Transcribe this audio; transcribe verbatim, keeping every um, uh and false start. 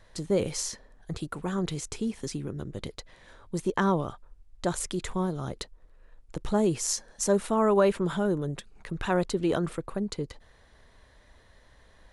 This, and he ground his teeth as he remembered it, was the hour, dusky twilight. The place, so far away from home and comparatively unfrequented.